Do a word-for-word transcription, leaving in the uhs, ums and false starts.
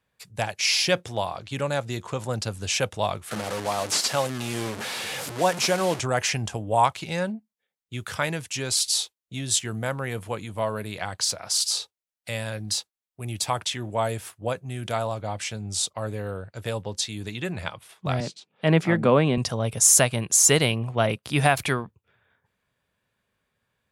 that ship log. You don't have the equivalent of the ship log from Outer Wilds telling you what general direction to walk in. You kind of just use your memory of what you've already accessed. And when you talk to your wife, what new dialogue options are there available to you that you didn't have last? Right. And if you're um, going into like a second sitting, like you have to